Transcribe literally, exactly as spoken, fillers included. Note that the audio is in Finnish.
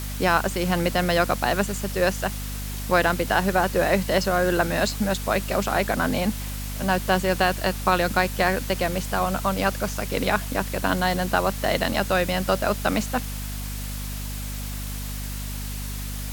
ja siihen, miten me jokapäiväisessä työssä voidaan pitää hyvää työyhteisöä yllä myös, myös poikkeusaikana, niin näyttää siltä, että, että paljon kaikkea tekemistä on, on jatkossakin ja jatketaan näiden tavoitteiden ja toimien toteuttamista.